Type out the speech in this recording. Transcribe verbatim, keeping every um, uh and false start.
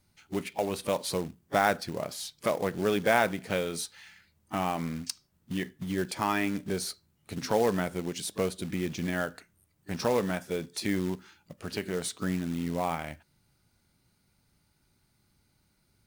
which always felt so bad to us. Felt like really bad because um, you're, you're tying this controller method, which is supposed to be a generic controller method, to a particular screen in the U I.